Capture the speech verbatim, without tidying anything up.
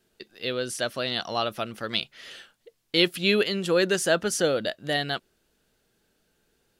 it was definitely a lot of fun for me. If you enjoyed this episode, then